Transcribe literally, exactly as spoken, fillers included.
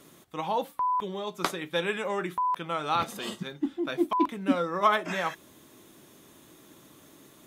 for the whole f***ing world to see. If they didn't already f***ing know last season, they f***ing know right now.